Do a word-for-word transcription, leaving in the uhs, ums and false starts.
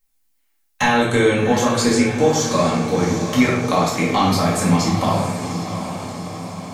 Älköön osaksesi koskaan koitu kirkkaasti ansaitsemasi palvelu.